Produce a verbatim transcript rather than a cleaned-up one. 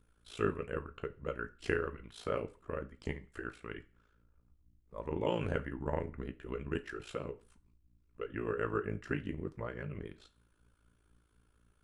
servant ever took better care of himself," cried the king fiercely. "Not alone have you wronged me to enrich yourself, but you are ever intriguing with my enemies."